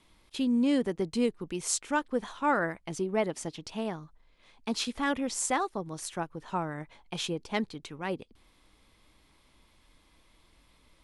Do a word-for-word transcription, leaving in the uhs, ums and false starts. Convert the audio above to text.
She knew that the Duke would be struck with horror as he read of such a tale, and she found herself almost struck with horror as she attempted to write it.